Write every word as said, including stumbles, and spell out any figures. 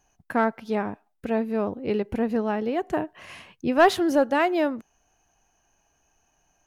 как я провел или провела лето, и вашим заданием